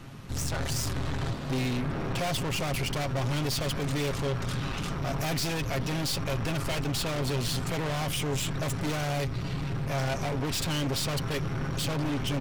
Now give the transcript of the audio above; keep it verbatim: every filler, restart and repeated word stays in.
The task force officer stopped behind the suspect vehicle, uh, exited, identi identified themselves as federal officers, F B I, uh, at which time the suspect suddenly jumped